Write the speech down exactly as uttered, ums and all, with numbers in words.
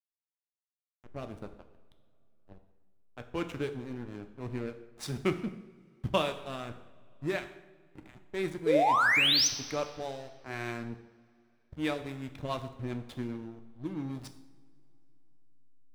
Probably said that. I butchered it in the interview. You'll hear it soon. But, uh, yeah. Basically, it's damage to the gut wall, and P L E causes him to lose